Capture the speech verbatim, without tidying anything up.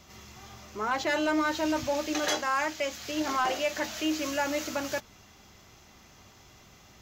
माशाल्लाह माशाल्लाह बहुत ही मज़ेदार टेस्टी हमारी ये खट्टी शिमला मिर्च बनकर